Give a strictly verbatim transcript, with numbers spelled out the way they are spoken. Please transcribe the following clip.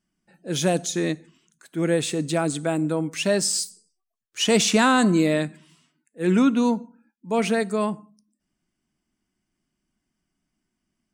rzeczy, które się dziać będą przez przesianie ludu Bożego.